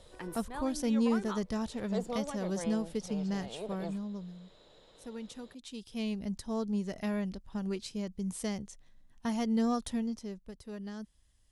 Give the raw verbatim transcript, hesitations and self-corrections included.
Of course, I knew that the daughter of an Eta was no fitting match for a nobleman. So when Chokichi came and told me the errand upon which he had been sent, I had no alternative but to announce